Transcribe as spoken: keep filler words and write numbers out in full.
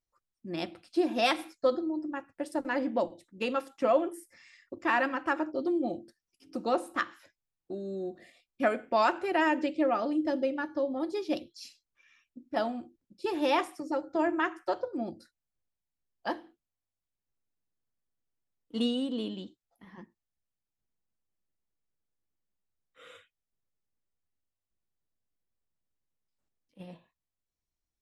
né? Porque de resto, todo mundo mata personagem bom. Tipo, Game of Thrones, o cara matava todo mundo que tu gostava. O Harry Potter, a J K Rowling também matou um monte de gente. Então, de resto, os autores matam todo mundo. Hã? Li, li, li. Aham. É.